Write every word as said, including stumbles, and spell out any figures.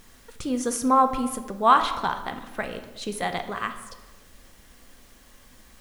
I have to use a small piece of the washcloth, I'm afraid, she said at last.